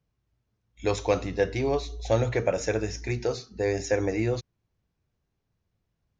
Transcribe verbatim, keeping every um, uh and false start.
Los cuantitativos son los que para ser descritos deben ser medidos o calculados.